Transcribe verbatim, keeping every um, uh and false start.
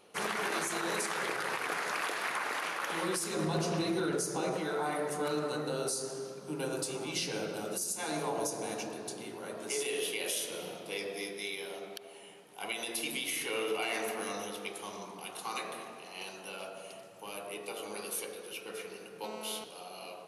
You're going to see a much bigger and spikier Iron Throne than those who know the T V show know. This is how you always imagined it to be, right? This it is, yes. Uh, the, the, the, uh, I mean, the T V show Iron Throne has become iconic, and uh, but it doesn't really fit the description in the books. Uh,